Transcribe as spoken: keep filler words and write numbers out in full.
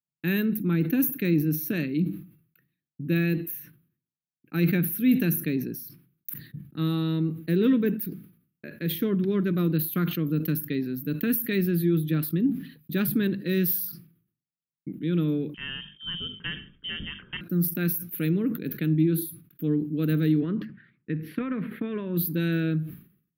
And my test cases say that I have three test cases. Um, a little bit, a short word about the structure of the test cases. The test cases use Jasmine. Jasmine is, you know, acceptance test framework. It can be used for whatever you want. It sort of follows the